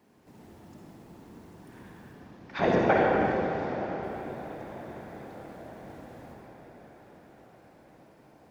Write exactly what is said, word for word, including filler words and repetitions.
ใครจะไป